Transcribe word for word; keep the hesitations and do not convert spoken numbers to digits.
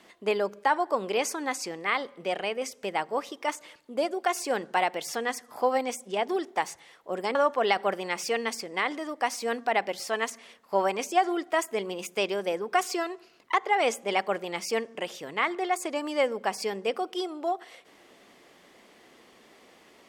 del octavo Congreso Nacional de Redes Pedagógicas de Educación para Personas Jóvenes y Adultas, organizado por la Coordinación Nacional de Educación para Personas Jóvenes y Adultas del Ministerio de Educación, a través de la Coordinación Regional de la Seremi de Educación de Coquimbo,